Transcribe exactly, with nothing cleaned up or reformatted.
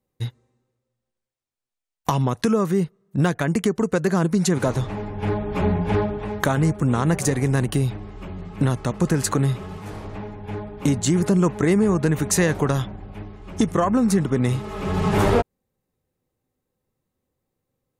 ఆ మత్తులో అవి నా కంటికి ఎప్పుడు పెద్దగా అనిపించేవి కాదు. కానీ ఇప్పుడు నాన్నకి జరిగిన దానికి నా తప్పు తెలుసుకుని ఈ జీవితంలో ప్రేమే వద్దని ఫిక్స్ అయ్యా కూడా ఈ ప్రాబ్లమ్స్ ఏంటి పిన్ని?